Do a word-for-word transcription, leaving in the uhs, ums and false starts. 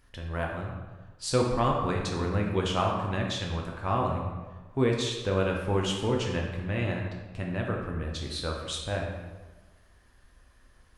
Rattlin, so promptly to relinquish all connection with a calling, which, though it affords fortune and command, can never permit you self-respect.